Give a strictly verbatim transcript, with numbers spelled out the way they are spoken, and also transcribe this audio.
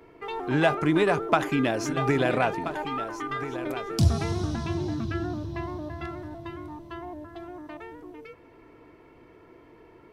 Las primeras páginas de la radio. Páginas de la radio.